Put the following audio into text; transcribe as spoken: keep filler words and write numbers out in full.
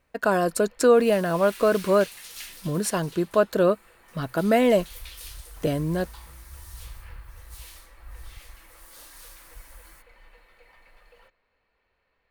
काळाचो चड येणावळ कर भर म्हूण सांगपी पत्र म्हाका मेळ्ळें तेन्ना